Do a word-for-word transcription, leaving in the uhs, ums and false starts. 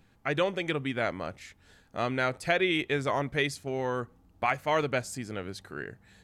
I don't think it'll be that much. Um, now, Teddy is on pace for by far the best season of his career.